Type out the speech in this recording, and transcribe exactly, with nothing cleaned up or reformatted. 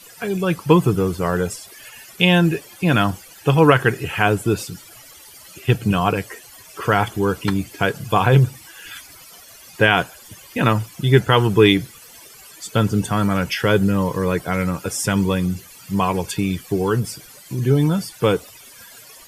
I like both of those artists. And, you know, the whole record, it has this hypnotic, Kraftwerk-y type vibe that, you know, you could probably spend some time on a treadmill or, like, I don't know, assembling Model T Fords doing this. But